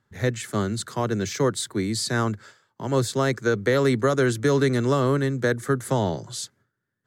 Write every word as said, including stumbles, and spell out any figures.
Hedge funds caught in the short squeeze sound almost like the Bailey Brothers building and loan in Bedford Falls.